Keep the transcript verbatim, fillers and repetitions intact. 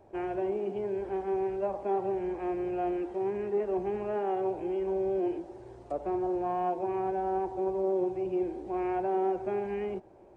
عليهم أأنذرتهم أم لم تنذرهم لا يؤمنون ختم الله على قلوبهم وعلى سمعهم